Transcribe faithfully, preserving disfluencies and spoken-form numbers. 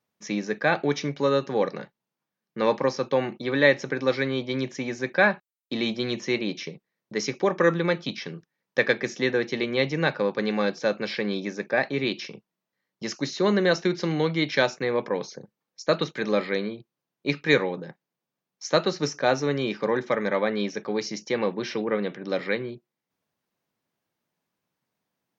языка очень плодотворно. Но вопрос о том, является предложение единицей языка или единицей речи, до сих пор проблематичен, так как исследователи не одинаково понимают соотношение языка и речи. Дискуссионными остаются многие частные вопросы: статус предложений, их природа, статус высказываний и их роль в формировании языковой системы выше уровня предложений,